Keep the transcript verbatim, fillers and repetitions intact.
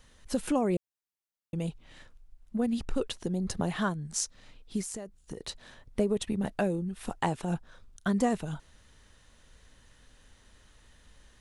The Florian, when he put them into my hands, he said that they were to be my own for ever and ever.